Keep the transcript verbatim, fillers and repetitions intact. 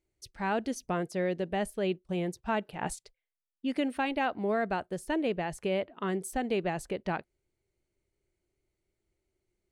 is proud to sponsor the Best Laid Plans podcast. You can find out more about the Sunday Basket on sunday basket dot com.